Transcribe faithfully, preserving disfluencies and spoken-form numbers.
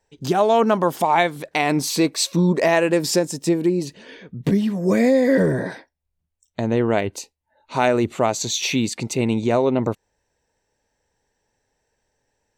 Yellow, number five, and six food additive sensitivities. Beware. And they write, highly processed cheese containing yellow number